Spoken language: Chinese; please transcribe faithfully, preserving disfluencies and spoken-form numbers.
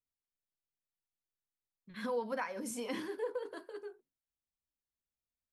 我不打游戏。